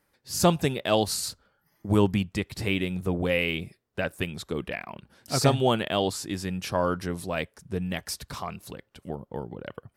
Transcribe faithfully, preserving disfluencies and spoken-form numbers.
something else will be dictating the way that things go down. Okay. Someone else is in charge of like the next conflict or or whatever.